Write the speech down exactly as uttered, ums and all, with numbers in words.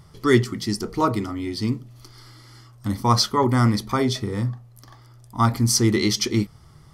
Bridge, which is the plugin I'm using, and if I scroll down this page here, I can see that it's